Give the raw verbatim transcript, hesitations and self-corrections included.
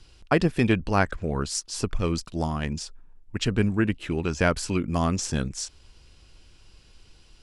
I defended Blackmore's supposed lines, which have been ridiculed as absolute nonsense.